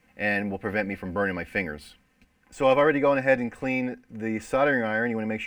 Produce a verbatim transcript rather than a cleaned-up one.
and will prevent me from burning my fingers. So I've already gone ahead and cleaned the soldering iron. You want to make